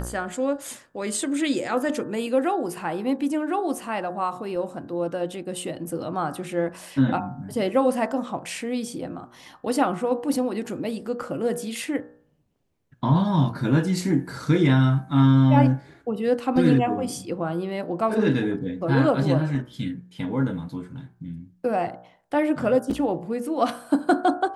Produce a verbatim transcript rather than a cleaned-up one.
想说，我是不是也要再准备一个肉菜？因为毕竟肉菜的话会有很多的这个选择嘛，就是啊、而嗯，且肉菜更好吃一些嘛。我想说，不行，我就准备一个可乐鸡翅。哦，可乐鸡翅可以啊，家里嗯，我觉得他们应该会对对对喜欢，因为我告诉你，对对对对对，可它而且它是乐做的。甜甜味儿的嘛，做出来，嗯。对，但是可乐鸡翅我不会做。